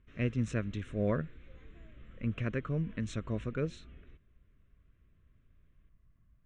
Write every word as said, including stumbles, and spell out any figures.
eighteen seventy-four, in catacomb in sarcophagus.